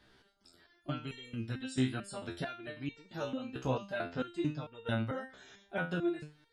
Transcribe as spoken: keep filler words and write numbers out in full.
Unveiling the decisions of the cabinet meeting held on the twelfth and thirteenth of November are the ministers